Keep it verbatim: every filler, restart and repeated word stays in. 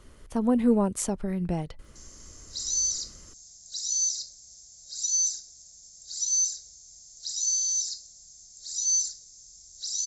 Someone who wants supper in bed.